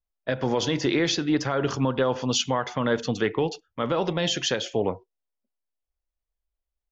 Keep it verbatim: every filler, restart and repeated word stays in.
Apple was niet de eerste die het huidige model van de smartphone heeft ontwikkeld, maar wel de meest succesvolle.